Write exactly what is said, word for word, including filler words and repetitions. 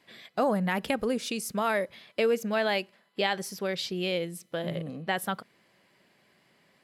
Oh, and I can't believe she's smart. It was more like, yeah, this is where she is, but mm. that's not